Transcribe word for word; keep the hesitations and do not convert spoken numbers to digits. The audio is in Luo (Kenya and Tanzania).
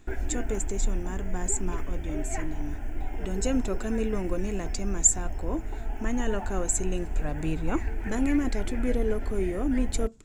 Chop e stesen mar bas ma Odeon Cinema. Donj e mtoka miluongo ni Latema Sacco manyalo kawo siling prabiriyo. Bang'e matatu biro loko yo michop